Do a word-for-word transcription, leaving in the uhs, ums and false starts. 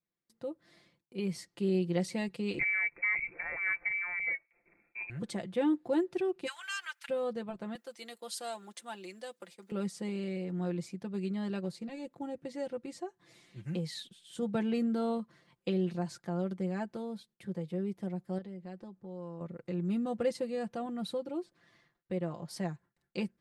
Esto es que gracias a que, ¿Mm? pucha, yo encuentro que uno, nuestro departamento tiene cosas mucho más lindas, por ejemplo, ese mueblecito pequeño de la cocina que es como una especie de repisa, Ujú. es súper lindo. El rascador de gatos, chuta, yo he visto rascadores de gatos por el mismo precio que gastamos nosotros, pero, o sea,